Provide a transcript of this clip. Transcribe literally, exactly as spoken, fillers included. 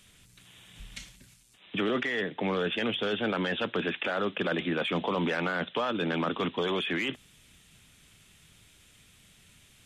Yo creo que, como lo decían ustedes en la mesa, pues es claro que la legislación colombiana actual, en el marco del Código Civil,